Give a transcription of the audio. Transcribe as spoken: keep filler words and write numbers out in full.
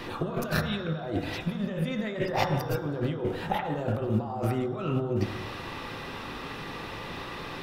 وتخيل معي للذين يتحدثون اليوم على بالماضي والماضي